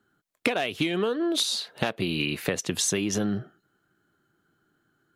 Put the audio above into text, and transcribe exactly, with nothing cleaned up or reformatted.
G'day humans, happy festive season.